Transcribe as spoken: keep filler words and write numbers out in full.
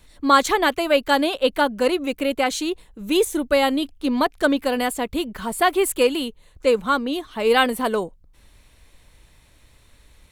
माझ्या नातेवाईकाने एका गरीब विक्रेत्याशी वीस रुपयांनी किंमत कमी करण्यासाठी घासाघिस केली तेव्हा मी हैराण झालो.